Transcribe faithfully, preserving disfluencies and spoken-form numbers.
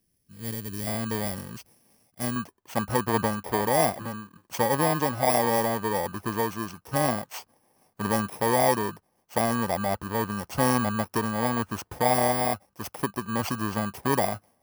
and some people have been caught out, and then, so everyone's on high alert over there because there's these accounts that have been created saying that I might be leaving the team, I'm not getting along with this player, just cryptic messages on Twitter,